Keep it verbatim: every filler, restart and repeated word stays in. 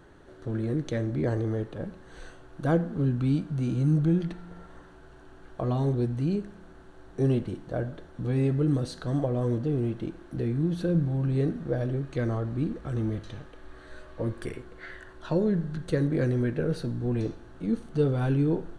boolean can be animated. That will be the inbuilt along with the unity. That variable must come along with the unity. The user boolean value cannot be animated. Okay, how it can be animated as a boolean? If the value